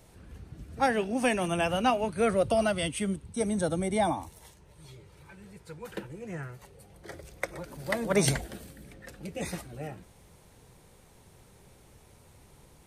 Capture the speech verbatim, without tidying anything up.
二十五分钟能来到，那我哥说到那边去，电瓶车都没电了。你怎么可能呢？我我我的天！你别傻了。